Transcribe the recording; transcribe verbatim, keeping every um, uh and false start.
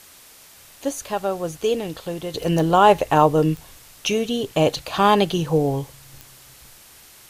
This cover was then included in the live album "Judy at Carnegie Hall".